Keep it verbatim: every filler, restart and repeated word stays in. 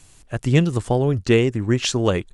At the end of the following day, they reached the lake.